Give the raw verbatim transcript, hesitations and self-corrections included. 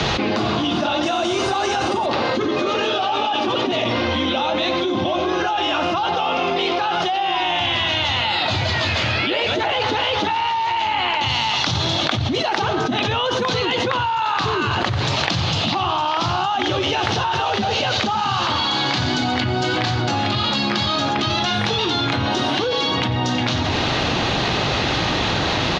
이자야 이자야 또 그거를 아마 좋네 일라메 그 본라야 사돈 미카세 이케이케이케 미나상 대변시 오네가이시마스 하 요이야사 너 요이야사